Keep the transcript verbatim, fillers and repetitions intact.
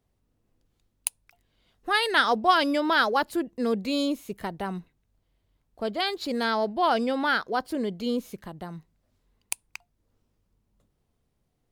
Hwan na ɔbɔ nnwom a wato no din Sikadam? Kwadwankyi na ɔbɔ nnwom a wato no din Sikadam.